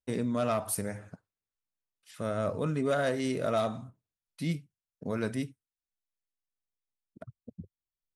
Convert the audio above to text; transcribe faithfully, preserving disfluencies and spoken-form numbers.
يا اما العب سباحة. فقول لي بقى ايه العب، دي ولا دي؟